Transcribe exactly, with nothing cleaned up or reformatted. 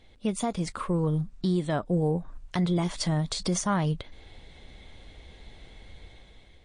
He had said his cruel either or and left her to decide.